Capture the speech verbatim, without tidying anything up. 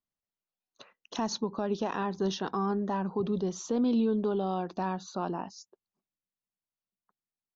کسب و کاری که ارزش آن در حدود سه میلیون دلار در سال است.